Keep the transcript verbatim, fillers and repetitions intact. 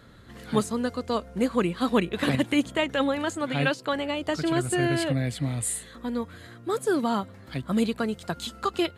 もうそんなこと根掘り葉掘り伺っていきたいと思いますので、はい、よろしくお願いいたします。こちらこそよろしくお願いします。あのまずは、はい、アメリカに来たきっかけ